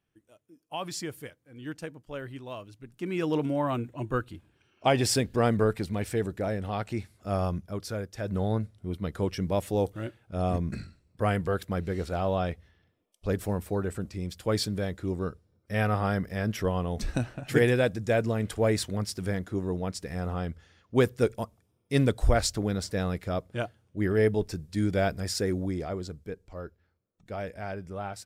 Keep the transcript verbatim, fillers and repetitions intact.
obviously a fit and your type of player he loves, but give me a little more on, on Berkey. I just think Brian Burke is my favorite guy in hockey, um, outside of Ted Nolan, who was my coach in Buffalo. Right. Um, Brian Burke's my biggest ally. Played for him four different teams, twice in Vancouver, Anaheim, and Toronto. Traded at the deadline twice, once to Vancouver, once to Anaheim, with the uh, in the quest to win a Stanley Cup. Yeah. We were able to do that, and I say we. I was a bit part. Guy added last